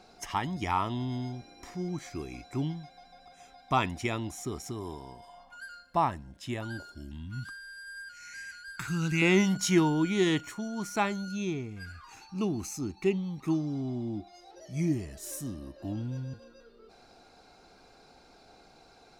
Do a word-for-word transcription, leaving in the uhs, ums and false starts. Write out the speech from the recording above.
残阳铺水中，半江瑟瑟半江红。可怜九月初三夜，露似珍珠，月似弓。